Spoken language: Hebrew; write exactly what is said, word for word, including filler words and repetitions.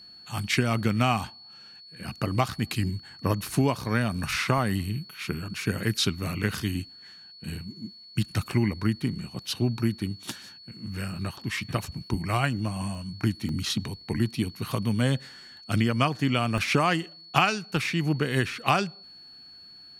אנשי ההגנה, הפלמחניקים, רדפו אחרי אנשי, כשאנשי האצ"ל והלח"י התנכלו לבריטים, רצחו בריטים, ואנחנו שיתפנו פעולה עם הבריטים מסיבות פוליטיות וכדומה. אני אמרתי לאנשי, אל תשיבו באש, אל